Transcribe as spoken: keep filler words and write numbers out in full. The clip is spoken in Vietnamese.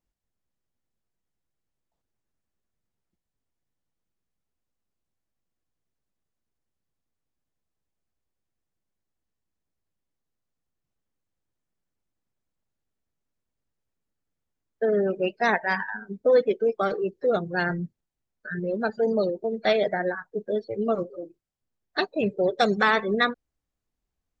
Ừ, với cả là tôi thì tôi có ý tưởng là à, nếu mà tôi mở công ty ở Đà Lạt thì tôi sẽ mở ở các thành phố tầm ba đến năm